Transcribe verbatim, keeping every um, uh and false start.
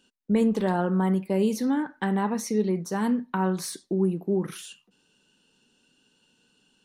Mentre el maniqueisme anava civilitzant als uigurs.